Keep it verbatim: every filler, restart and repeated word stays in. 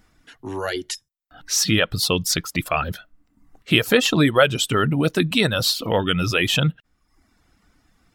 Right. See episode sixty-five. He officially registered with the Guinness organization